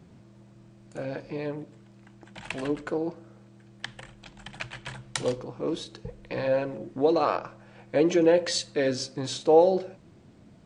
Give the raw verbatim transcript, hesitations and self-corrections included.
uh, and local localhost, and voila, Nginx is installed.